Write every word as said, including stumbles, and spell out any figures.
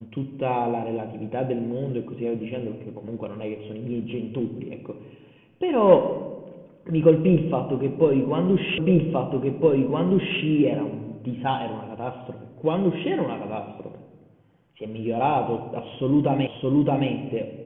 tutta la relatività del mondo e così via dicendo, perché comunque non è che sono i miei genitori, ecco. Però mi colpì il fatto che poi quando uscì, il fatto che poi quando uscì era un disastro, era una catastrofe. Quando uscì era una catastrofe. Si è migliorato assolutamente, assolutamente.